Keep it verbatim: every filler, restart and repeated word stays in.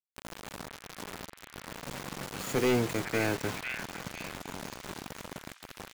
Хрень какая-то.